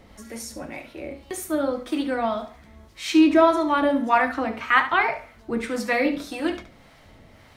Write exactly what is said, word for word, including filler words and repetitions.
This one right here. This little kitty girl, she draws a lot of watercolor cat art, which was very cute.